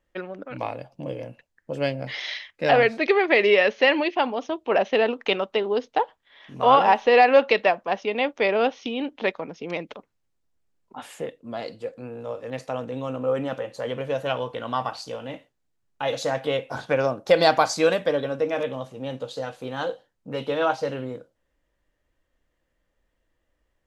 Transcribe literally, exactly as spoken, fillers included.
del mundo. Vale, muy bien. Pues venga, A ver, ¿tú quedamos. qué preferías? ¿Ser muy famoso por hacer algo que no te gusta o Vale. hacer algo que te apasione pero sin reconocimiento? Hace, vale, yo no- en esta no tengo, no me lo voy ni a pensar. Yo prefiero hacer algo que no me apasione. Ay, o sea, que, perdón, que me apasione, pero que no tenga reconocimiento. O sea, al final, ¿de qué me va a servir?